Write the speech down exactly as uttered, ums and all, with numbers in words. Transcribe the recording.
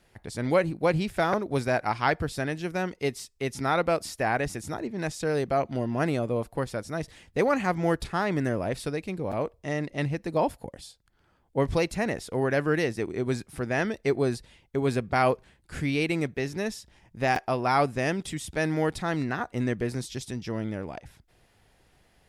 practice. And what he, what he found was that a high percentage of them, it's it's not about status. It's not even necessarily about more money, although, of course, that's nice. They want to have more time in their life so they can go out and, and hit the golf course or play tennis or whatever it is. It, it was for them, it was it was about creating a business that allowed them to spend more time not in their business, just enjoying their life.